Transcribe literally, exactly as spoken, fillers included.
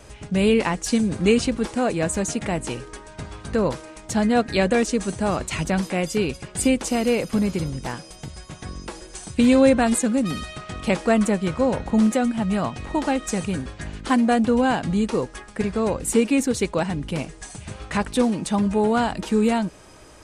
매일 아침 네 시부터 여섯 시까지, 또 저녁 여덟 시부터 자정까지 세 차례 보내드립니다. 브이오에이 방송은 객관적이고 공정하며 포괄적인 한반도와 미국 그리고 세계 소식과 함께 각종 정보와 교양,